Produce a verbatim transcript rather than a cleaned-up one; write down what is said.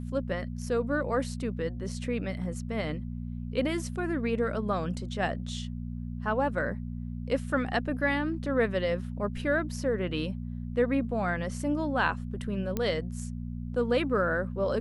flippant, sober, or stupid this treatment has been, it is for the reader alone to judge. However, if from epigram, derivative, or pure absurdity there be born a single laugh between the lids, the laborer will